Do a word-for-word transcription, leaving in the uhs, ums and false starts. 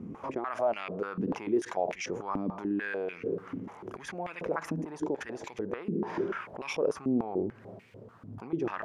مش عارف انا بالتلسكوب يشوفوها بال واسمه هذاك العكس التلسكوب، تلسكوب البعيد، والاخر اسمه المجهر.